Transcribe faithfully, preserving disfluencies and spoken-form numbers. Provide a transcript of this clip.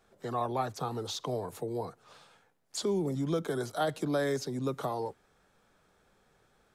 in our lifetime in the scoring, for one. Two, when you look at his accolades and you look how